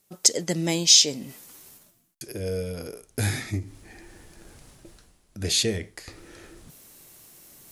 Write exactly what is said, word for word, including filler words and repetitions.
the mansion. Uh, the Sheikh.